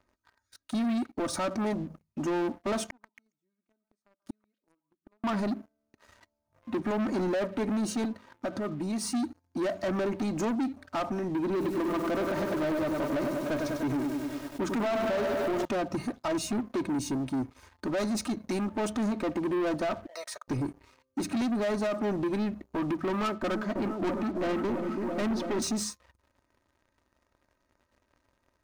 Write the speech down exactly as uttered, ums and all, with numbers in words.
की हुई और साथ में जो प्लस टू होती है जीव विज्ञान के साथ की हुई और डिप्लोमा है डिप्लोमा इन लैब टेक्नीशियन अथवा बीएससी या एमएलटी जो भी आपने डिग्री या डिप्लोमा कर रखा है तो गाइस आप अप्लाई कर सकते हैं। उसके बाद गाइस पोस्ट आती है आईसीयू टेक्नीशियन की। तो गाइस इसकी तीन पोस्टें हैं, कैटेगरी वाइज आप देख सकते हैं। इसके लिए भी गाइस आपने डिग्री और डिप्लोमा कर रखा है इन ओटी एंड एंड स्पेसिस